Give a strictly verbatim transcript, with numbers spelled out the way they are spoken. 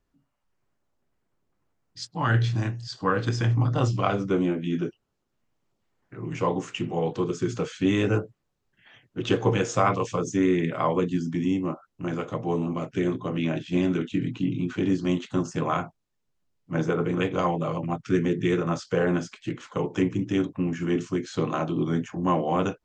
Esporte, né? Esporte é sempre uma das bases da minha vida. Eu jogo futebol toda sexta-feira. Eu tinha começado a fazer aula de esgrima, mas acabou não batendo com a minha agenda. Eu tive que, infelizmente, cancelar. Mas era bem legal, dava uma tremedeira nas pernas que tinha que ficar o tempo inteiro com o joelho flexionado durante uma hora.